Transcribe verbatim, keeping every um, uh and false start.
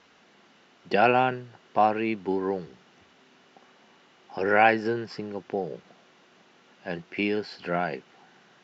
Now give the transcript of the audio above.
Jalan Pari Burong Horizon Singapore and Peirce Drive